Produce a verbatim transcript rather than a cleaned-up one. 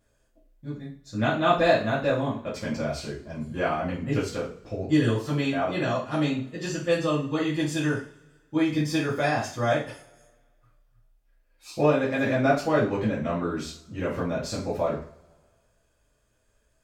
Okay. So not not bad, not that long. That's fantastic. And yeah, I mean, it, just to pull. You know, I mean, out. you know, I mean, it just depends on what you consider what you consider fast, right? Well, and and, and that's why looking at numbers, you know, from that simplified